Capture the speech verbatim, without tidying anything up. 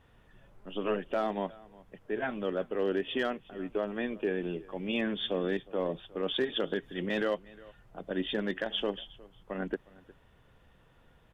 Nosotros estábamos esperando la progresión habitualmente del comienzo de estos procesos. Es primero aparición de casos con antecedentes